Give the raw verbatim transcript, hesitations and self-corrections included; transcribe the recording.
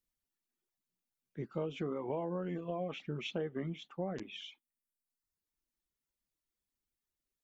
Because you have already lost your savings twice.